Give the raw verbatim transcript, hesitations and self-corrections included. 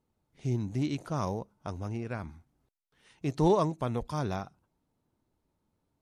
Hindi ikaw ang manghiram. Ito ang panukala